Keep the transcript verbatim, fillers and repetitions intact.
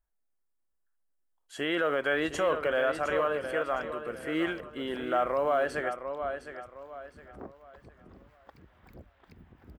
Sí, lo que te he dicho, que le das arriba a la izquierda en tu perfil y la arroba ese que